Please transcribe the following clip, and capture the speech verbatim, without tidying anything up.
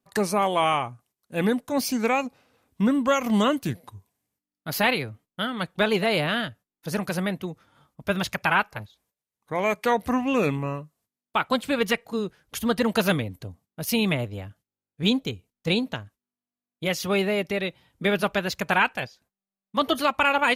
casar lá. É mesmo considerado mesmo bem romântico. A sério? Ah, mas que bela ideia, ah? Fazer um casamento ao pé de umas cataratas. Qual é que é o problema? Pá, quantos bêbados é que costuma ter um casamento? Assim em média? vinte? trinta? E achas boa ideia ter bêbados ao pé das cataratas? Vão todos lá parar abaixo